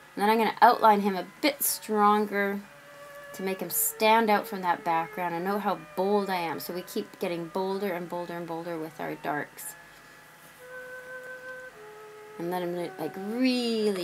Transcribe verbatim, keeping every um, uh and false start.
And then I'm going to outline him a bit stronger to make him stand out from that background and know how bold I am. So we keep getting bolder and bolder and bolder with our darks. And then I'm going to like really